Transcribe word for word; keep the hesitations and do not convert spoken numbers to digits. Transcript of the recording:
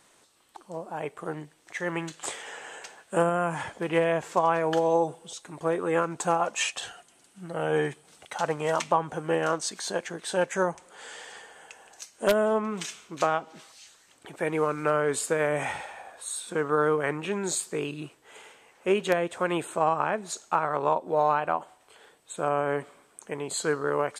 or apron trimming. Uh, but yeah, firewall was completely untouched. No cutting out bumper mounts, etc, et cetera. Um, but if anyone knows their Subaru engines, the E J twenty-fives are a lot wider. So any Subaru